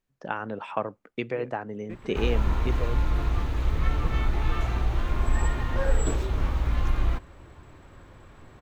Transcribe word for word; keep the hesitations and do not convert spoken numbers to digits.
عن الحرب، ابعد عن الانتقام، ابعد